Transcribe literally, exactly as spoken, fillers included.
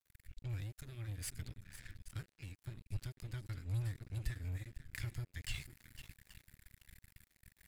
まあ言い方悪いですけど、あやっぱりオタクだから見ないみたいなね方って結